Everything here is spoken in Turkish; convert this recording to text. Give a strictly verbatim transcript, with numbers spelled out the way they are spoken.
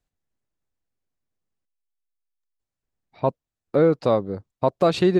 Hat evet abi. Hatta şey